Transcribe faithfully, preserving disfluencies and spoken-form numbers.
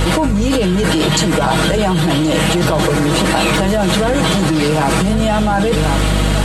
ကိုမြည်တဲ့မြစ်တွေအထိပါတက်ရောက်နိုင်တဲ့ရွေးကောက်ပွဲမျိုးဖြစ်ပါတယ်။ဒါကြောင့်ကျွန်တော်တို့ပြည်သူတွေကဘယ်နေရာမှာပဲ